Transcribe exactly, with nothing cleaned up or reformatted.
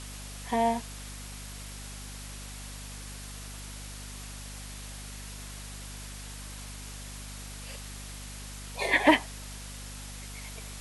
ها